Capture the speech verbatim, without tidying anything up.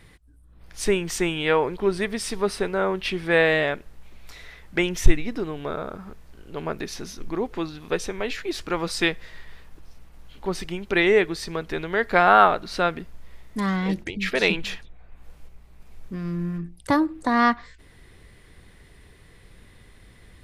Sim, sim. Eu, inclusive, se você não tiver bem inserido numa, numa desses grupos, vai ser mais difícil para você conseguir emprego, se manter no mercado, sabe? Ah, É bem entendi. diferente. Hum, então tá.